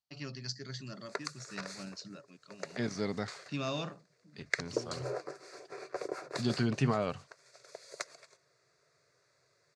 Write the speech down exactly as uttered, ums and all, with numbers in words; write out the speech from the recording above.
que no tengas que reaccionar rápido, pues te deja jugar en el celular muy cómodo. Es verdad. Timador. He pensado. Yo tuve un timador.